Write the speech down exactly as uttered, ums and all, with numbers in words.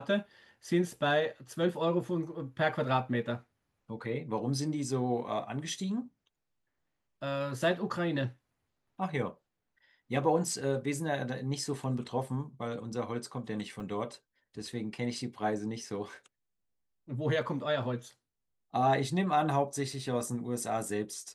sind es bei zwölf Euro von, per Quadratmeter. Okay, warum sind die so äh, angestiegen? Äh, seit Ukraine. Ach ja. Ja, bei uns, äh, wir sind ja da nicht so von betroffen, weil unser Holz kommt ja nicht von dort. Deswegen kenne ich die Preise nicht so. Und woher kommt euer Holz? Ah, ich nehme an, hauptsächlich aus den U S A selbst.